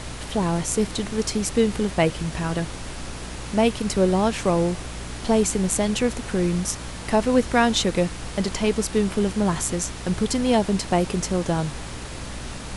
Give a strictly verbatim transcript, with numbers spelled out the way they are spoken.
Flour sifted with a teaspoonful of baking powder. Make into a large roll, place in the centre of the prunes, cover with brown sugar and a tablespoonful of molasses and put in the oven to bake until done.